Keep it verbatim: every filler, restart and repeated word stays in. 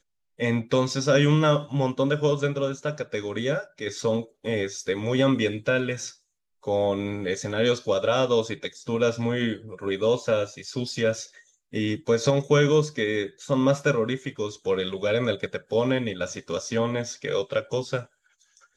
Entonces hay un montón de juegos dentro de esta categoría que son este, muy ambientales, con escenarios cuadrados y texturas muy ruidosas y sucias. Y pues son juegos que son más terroríficos por el lugar en el que te ponen y las situaciones que otra cosa.